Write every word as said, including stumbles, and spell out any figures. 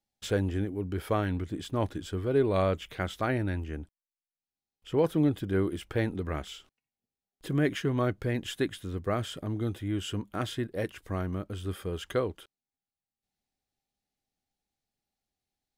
engine it would be fine, but it's not. It's a very large cast iron engine. So what I'm going to do is paint the brass. To make sure my paint sticks to the brass, I'm going to use some acid etch primer as the first coat.